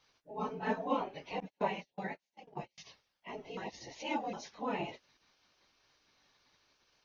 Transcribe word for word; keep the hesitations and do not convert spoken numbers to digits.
One by one the campfires were extinguished, and the life of Cecilia was quiet.